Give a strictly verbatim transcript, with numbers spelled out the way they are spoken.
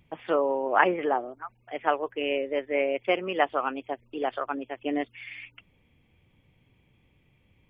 aislado, ¿no? Es algo que desde CERMI las organiza- y las organizaciones